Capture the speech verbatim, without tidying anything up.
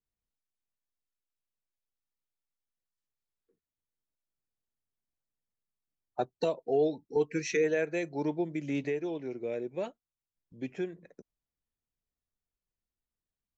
Hatta o o tür şeylerde grubun bir lideri oluyor galiba. Bütün